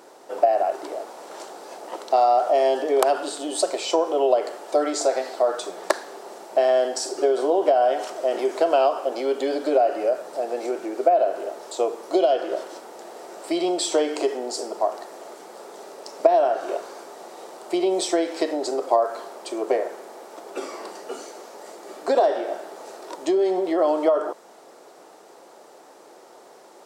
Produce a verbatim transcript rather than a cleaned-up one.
a bad idea. Uh, and it would have just, just like a short little like thirty second cartoon. And there was a little guy, and he would come out, and he would do the good idea, and then he would do the bad idea. So, good idea. Feeding stray kittens in the park. Bad idea. Feeding stray kittens in the park to a bear. Good idea. Doing your own yard work.